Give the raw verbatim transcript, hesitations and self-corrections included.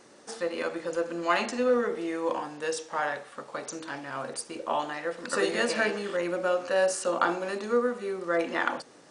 This video because I've been wanting to do a review on this product for quite some time now. It's the All Nighter from Urban So you guys heard me rave about this, so I'm going to do a review right now.